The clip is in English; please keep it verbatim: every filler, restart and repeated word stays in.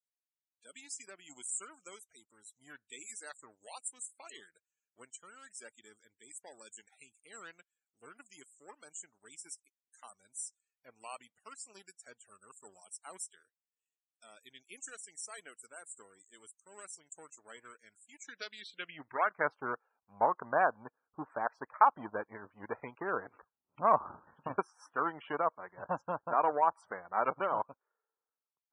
W C W was served those papers mere days after Watts was fired, when Turner executive and baseball legend Hank Aaron learned of the aforementioned racist comments and lobbied personally to Ted Turner for Watts' ouster. Uh, in an interesting side note to that story, it was Pro Wrestling Torch writer and future W C W broadcaster Mark Madden who faxed a copy of that interview to Hank Aaron. Oh. Just stirring shit up, I guess. Not a Watts fan, I don't know.